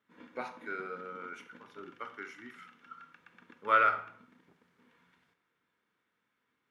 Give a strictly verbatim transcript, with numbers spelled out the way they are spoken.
parc, euh, je sais plus comment ça, le parc juif. Voilà.